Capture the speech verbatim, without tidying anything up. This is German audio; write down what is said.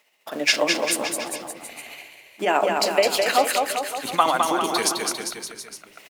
Auch in den Schlauchschaufeln. Ja, und ja, welche kauft? Ich mache mal einen Fototest.